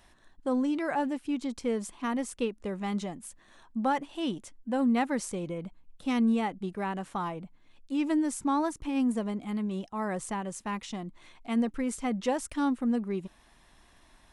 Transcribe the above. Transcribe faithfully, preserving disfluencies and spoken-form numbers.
The leader of the fugitives had escaped their vengeance, but hate, though never sated, can yet be gratified. Even the smallest pangs of an enemy are a satisfaction, and the priest had just come from the grieving.